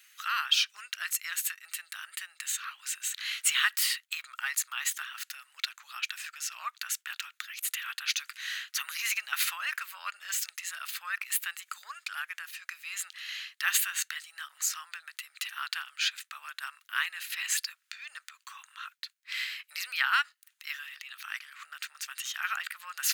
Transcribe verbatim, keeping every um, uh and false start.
Brasch und als erste Intendantin des Hauses. Sie hat eben als meisterhafte Mutter Courage dafür gesorgt, dass Bertolt Brechts Theaterstück zum riesigen Erfolg geworden ist. Und dieser Erfolg ist dann die Grundlage dafür gewesen, dass das Berliner Ensemble mit dem Theater am Schiffbauerdamm eine feste Bühne bekommen hat. In diesem Jahr wäre Helene Weigel hundertfünfundzwanzig Jahre alt geworden. Das